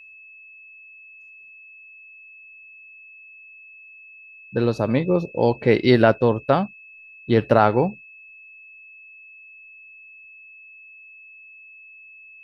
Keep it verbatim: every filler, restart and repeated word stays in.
De los amigos, ok. ¿Y la torta? ¿Y el trago?